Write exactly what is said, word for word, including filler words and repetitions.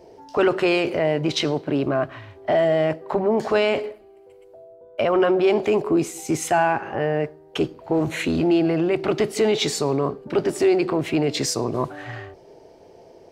Quello che eh, dicevo prima, eh, comunque è un ambiente in cui si sa eh, che i confini, le, le protezioni ci sono, le protezioni di confine ci sono.